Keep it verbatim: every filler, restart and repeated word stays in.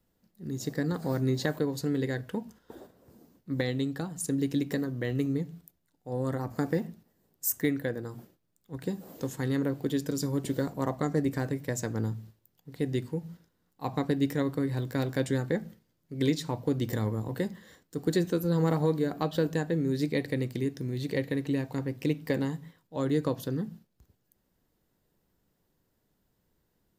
नीचे करना और नीचे आपको एक ऑप्शन मिलेगा एक ठो बैंडिंग का, सिंपली क्लिक करना बैंडिंग में और आपका पे स्क्रीन कर देना। ओके, तो फाइनली हमारा कुछ इस तरह से हो चुका है और आपका पे दिखाते कि कैसा बना। ओके, देखो आपका पे दिख रहा होगा कोई हल्का हल्का जो यहाँ पे ग्लिच आपको दिख रहा होगा। ओके, तो कुछ इस तरह से हमारा हो गया। अब चलते हैं यहाँ पे म्यूजिक ऐड करने के लिए। तो म्यूजिक ऐड करने के लिए आपको यहाँ पे क्लिक करना है ऑडियो के ऑप्शन में